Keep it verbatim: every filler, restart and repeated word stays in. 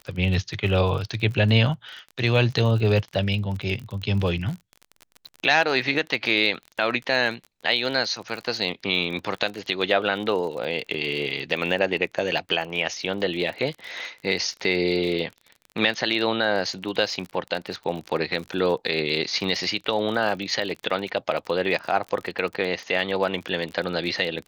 también estoy que lo, estoy que planeo, pero igual tengo que ver también con qué, con quién voy, ¿no? Claro, y fíjate que ahorita hay unas ofertas i- importantes, digo, ya hablando eh, eh, de manera directa de la planeación del viaje, este, me han salido unas dudas importantes como por ejemplo, eh, si necesito una visa electrónica para poder viajar, porque creo que este año van a implementar una visa ele-